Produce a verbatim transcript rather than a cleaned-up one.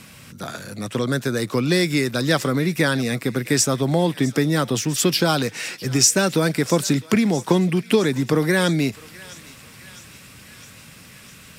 Da, naturalmente dai colleghi e dagli afroamericani, anche perché è stato molto impegnato sul sociale ed è stato anche forse il primo conduttore di programmi